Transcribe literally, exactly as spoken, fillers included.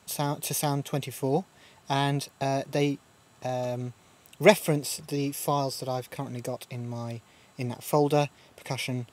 sound to Sound twenty-four, and uh, they um, reference the files that I've currently got in my in that folder: percussion,